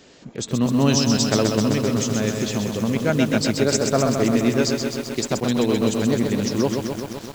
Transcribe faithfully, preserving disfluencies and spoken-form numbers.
Esto no, no es una escala autonómica, no es una decisión autonómica, ni tan siquiera está talante. Hay medidas que está poniendo el gobierno de España que tienen su lógica.